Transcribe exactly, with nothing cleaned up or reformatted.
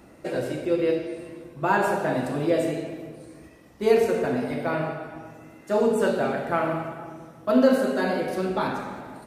સિત્યોતેર, બાર સત્તા ને ચોર્યાસી, તેર સત્તા ને એકાણું, ચૌદ સત્તા અઠ્ઠાણું, પંદર સત્તા ને એકસો પાંચ.